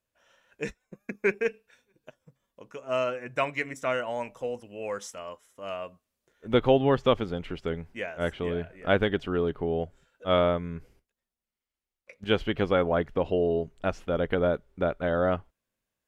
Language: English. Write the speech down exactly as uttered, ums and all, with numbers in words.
uh, don't get me started on Cold War stuff. Uh, the Cold War stuff is interesting. Yes, actually, yeah, yeah. I think it's really cool. Um, just because I like the whole aesthetic of that that era.